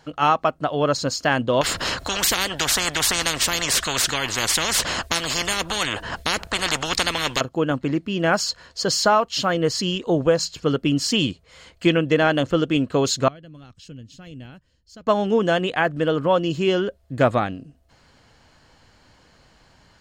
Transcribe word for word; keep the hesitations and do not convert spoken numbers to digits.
Ang apat na oras na standoff kung saan dose-dose ng Chinese Coast Guard vessels ang hinabol at pinalibutan ng mga barko ng Pilipinas sa South China Sea o West Philippine Sea. Kinundena ng Philippine Coast Guard ang mga aksyon ng China sa pangunguna ni Admiral Ronnie Hill Gavan.